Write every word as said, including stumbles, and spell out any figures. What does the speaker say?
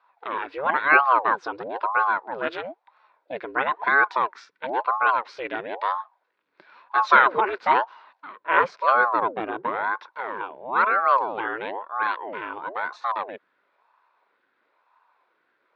Uh, if you want to argue about something, you can bring up religion, you can bring up politics, and you can bring up C W D. And so I wanted to ask you a little bit about uh, what are we learning right now about C W D?